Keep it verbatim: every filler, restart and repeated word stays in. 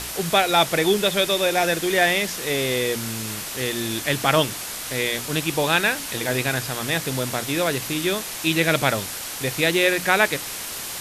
un par, la pregunta sobre todo de la tertulia es eh, el, el parón. Eh, un equipo gana, el Cádiz gana en San Mamés, hace un buen partido, Vallecillo, y llega el parón. Decía ayer Cala que